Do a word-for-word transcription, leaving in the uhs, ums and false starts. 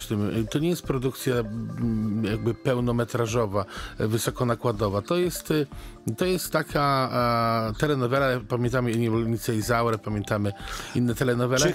To nie jest produkcja jakby pełnometrażowa, wysokonakładowa. To jest, to jest taka telenowela, pamiętamy Niewolnicę Izaurę, pamiętamy inne telenowele.